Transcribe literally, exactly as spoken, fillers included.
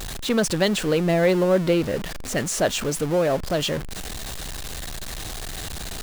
She must eventually marry Lord David, since such was the royal pleasure.